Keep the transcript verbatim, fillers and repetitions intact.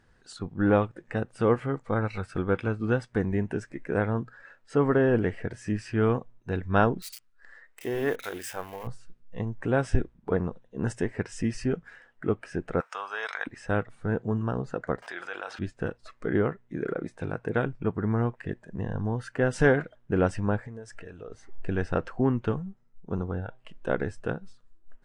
su blog Cat Surfer para resolver las dudas pendientes que quedaron sobre el ejercicio del mouse que realizamos en clase. Bueno, en este ejercicio lo que se trató de realizar fue un mouse a partir de la vista superior y de la vista lateral. Lo primero que teníamos que hacer de las imágenes que, los, que les adjunto, bueno, voy a quitar estas,